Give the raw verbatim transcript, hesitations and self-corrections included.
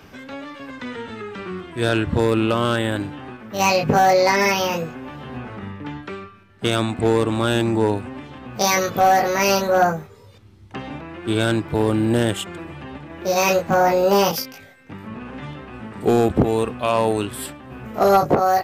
L for lion. L for lion. M for mango. M for mango. N for nest. N for nest. O for owls. O for